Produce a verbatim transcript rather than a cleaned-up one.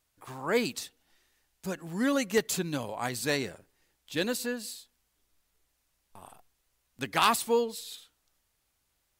great. But really get to know Isaiah, Genesis, uh, the Gospels,